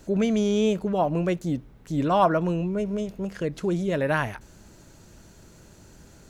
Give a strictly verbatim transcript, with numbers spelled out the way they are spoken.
กูไม่มีกูบอกมึงไปกี่กี่รอบแล้วมึงไม่ไม่ไม่เคยช่วยเฮียอะไรได้อะ